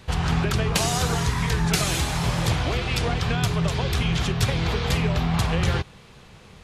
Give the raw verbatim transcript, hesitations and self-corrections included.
than they are right here tonight. Waiting right now for the Hokies to take the field. They are